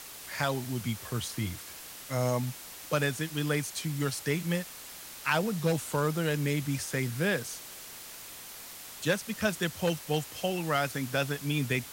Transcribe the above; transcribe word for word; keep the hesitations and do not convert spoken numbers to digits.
how it would be perceived. Um, but as it relates to your statement, I would go further and maybe say this. Just because they're both, both polarizing doesn't mean they